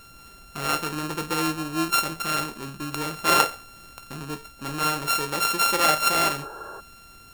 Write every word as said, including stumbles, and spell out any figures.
And I remember the days and weeks sometimes it would be just hot. And with my mind would say, let's just sit outside and